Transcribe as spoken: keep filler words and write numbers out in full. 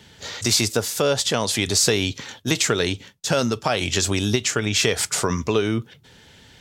This is the first chance for you to see, literally, turn the page as we literally shift from blue